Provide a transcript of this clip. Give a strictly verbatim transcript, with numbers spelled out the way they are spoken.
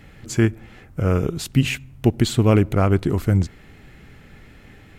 Spíš popisovali právě ty ofenzy.